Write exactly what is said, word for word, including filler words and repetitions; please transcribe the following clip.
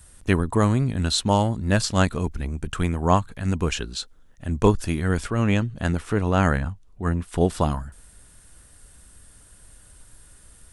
They were growing in a small, nest-like opening between the rock and the bushes, and both the erythronium and the fritillaria were in full flower.